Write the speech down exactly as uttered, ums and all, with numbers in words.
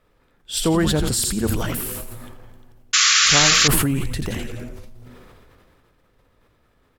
Stories at the speed of life. Try it for free today.